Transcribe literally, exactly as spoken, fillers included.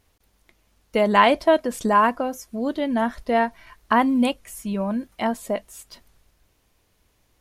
Der Leiter des Lagers wurde nach der Annexion ersetzt.